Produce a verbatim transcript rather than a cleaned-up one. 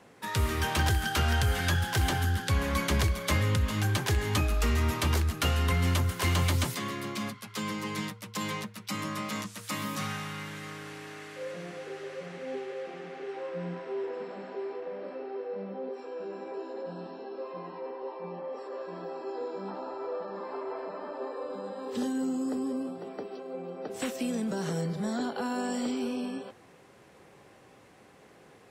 Blue, the feeling behind my eyes.